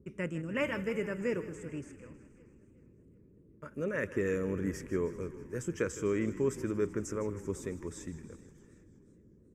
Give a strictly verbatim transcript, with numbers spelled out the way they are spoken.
cittadino. Lei vede davvero questo rischio? Ma non è che è un rischio, è successo in posti dove pensavamo che fosse impossibile.